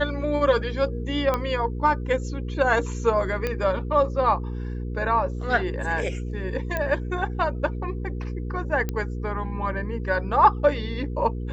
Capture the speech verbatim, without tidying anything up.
il muro, dici oddio mio, qua che è successo, capito? Non lo so, però sì, Ma eh, sì. sì. Ma che cos'è questo rumore? Mica no, io